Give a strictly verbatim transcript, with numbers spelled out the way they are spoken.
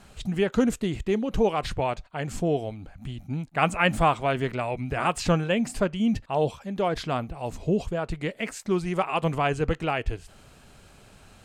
möchten wir künftig dem Motorradsport ein Forum bieten. Ganz einfach, weil wir glauben, der hat es schon längst verdient, auch in Deutschland auf hochwertige, exklusive Art und Weise begleitet